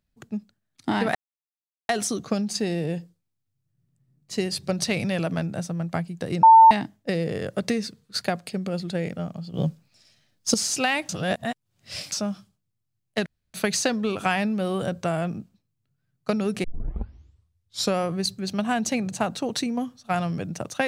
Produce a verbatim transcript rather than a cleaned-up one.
den. Nej. Det var altid kun til, til spontane, eller man, altså man bare gik derind. Ja. Øh, og det skabte kæmpe resultater, og så videre. Så Slack, så at for eksempel regne med, at der går noget galt. Så hvis, hvis man har en ting, der tager to timer, så regner man med, at den tager tre